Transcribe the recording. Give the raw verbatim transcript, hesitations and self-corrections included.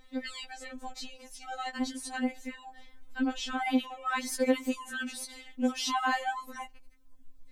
You're really resentful till you can see my life, I just how I feel. I'm not sure anyone why, just look at the things I'm just not sure I don't like.